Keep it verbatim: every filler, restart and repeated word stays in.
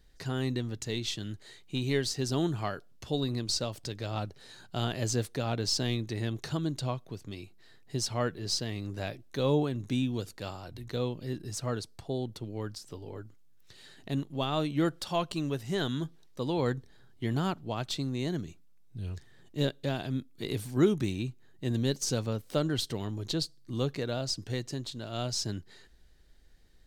kind invitation. He hears his own heart pulling himself to God, uh, as if God is saying to him, come and talk with me. His heart is saying that, go and be with God. Go. His heart is pulled towards the Lord. And while you're talking with him, the Lord, you're not watching the enemy. Yeah. If Ruby, in the midst of a thunderstorm, would just look at us and pay attention to us and